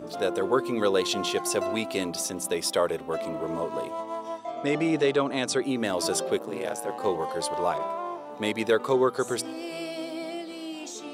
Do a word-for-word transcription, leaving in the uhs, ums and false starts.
that their working relationships have weakened since they started working remotely. Maybe they don't answer emails as quickly as their coworkers would like. Maybe their coworker